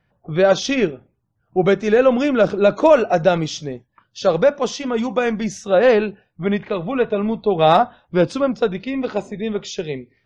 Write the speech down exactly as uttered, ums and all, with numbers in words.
ועשיר. ובית הלל אומרים לכל אדם משנה, שהרבה פושעים היו בהם בישראל ונתקרבו לתלמוד תורה ויצאו מהם צדיקים וחסידים וכשרים.